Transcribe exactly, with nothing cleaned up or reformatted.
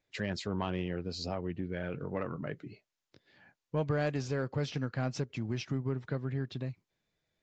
transfer money, or this is how we do that, or whatever it might be. Well, Brad, is there a question or concept you wished we would have covered here today?